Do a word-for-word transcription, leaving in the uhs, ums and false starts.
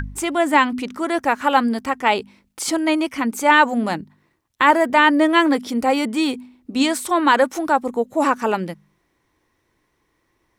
मोनसे मोजां फिटखौ रोखा खालामनो थाखाय थिसननायनि खान्थिया आबुंमोन, आरो दा नों आंनो खिन्थायो दि बेयो सम आरो फुंखाफोरखौ खहा खालामदों!